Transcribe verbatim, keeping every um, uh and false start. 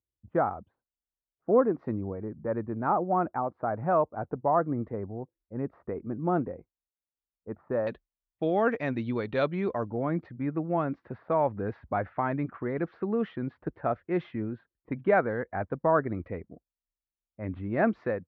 jobs. Ford insinuated that it did not want outside help at the bargaining table in its statement Monday. It said, Ford and the U A W are going to be the ones to solve this by finding creative solutions to tough issues together at the bargaining table. And G M said